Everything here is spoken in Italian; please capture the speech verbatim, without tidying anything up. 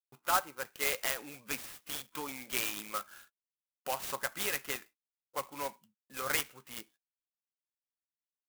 buttati perché è un vestito in game. Posso capire che qualcuno lo reputi